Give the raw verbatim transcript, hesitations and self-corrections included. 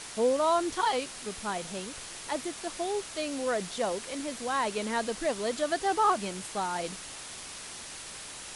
"Hold on tight," replied Hank, as if the whole thing were a joke and his wagon had the privilege of a toboggan slide.